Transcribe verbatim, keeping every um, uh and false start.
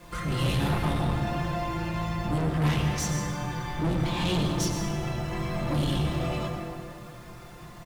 Creator all, we write, we paint, we